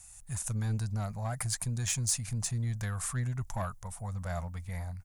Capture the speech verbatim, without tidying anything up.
If the men did not like his conditions, he continued, they were free to depart before the battle began.